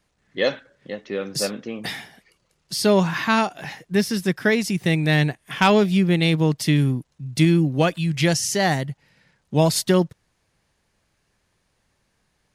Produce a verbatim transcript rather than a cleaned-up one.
Yeah, yeah, twenty seventeen. So how, this is the crazy thing then, how have you been able to do what you just said while still